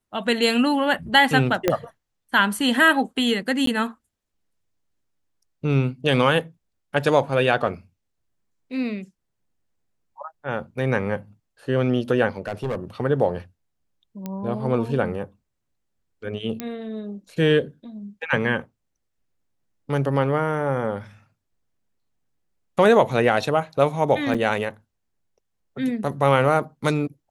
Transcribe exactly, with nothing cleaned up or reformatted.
เอาไปเลี้ยงลูกแล้วได้สักแบบอืมที่แบบสามสี่ห้าหกปีเนี่ยก็ดีเนาะอืมอย่างน้อยอาจจะบอกภรรยาก่อนอืมอ่าในหนังอ่ะคือมันมีตัวอย่างของการที่แบบเขาไม่ได้บอกไงอ๋แล้วพอมารู้อทีหลังเนี่ยอันนี้อืมคืออืมในหนังอ่ะมันประมาณว่าเขาไม่ได้บอกภรรยาใช่ป่ะแล้วพอบอกภรรยาอืมเนี่ยอืมประประมาณว่ามัน